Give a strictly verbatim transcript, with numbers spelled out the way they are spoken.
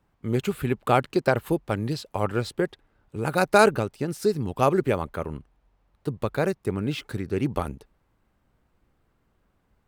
مےٚ چھ flip cart کہ طرفہٕ پننس آرڈرس پیٹھ لگاتار غلطین سۭتۍ مقابلہٕ پیوان کرن تہٕ بہٕ کرٕ تمن نش خریدٲری بنٛد۔